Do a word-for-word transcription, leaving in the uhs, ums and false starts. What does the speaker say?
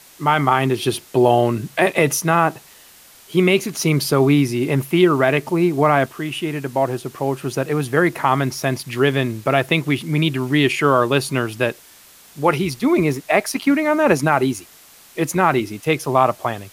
my mind is just blown. It's not, he makes it seem so easy. And theoretically, what I appreciated about his approach was that it was very common sense driven. But I think we we need to reassure our listeners that what he's doing is executing on that is not easy. It's not easy. It takes a lot of planning.